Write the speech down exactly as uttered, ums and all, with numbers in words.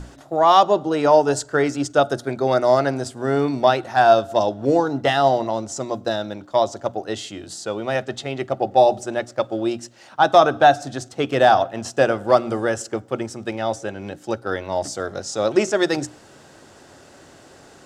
Probably all this crazy stuff that's been going on in this room might have uh, worn down on some of them and caused a couple issues. So we might have to change a couple bulbs the next couple weeks. I thought it best to just take it out instead of run the risk of putting something else in and it flickering all service. So at least everything's